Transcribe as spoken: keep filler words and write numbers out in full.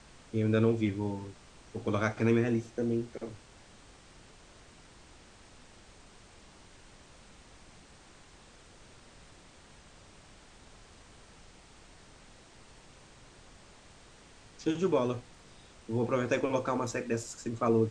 Eu ainda não vi, vou, vou colocar aqui na minha lista também, então. Show de bola. Eu vou aproveitar e colocar uma série dessas que você me falou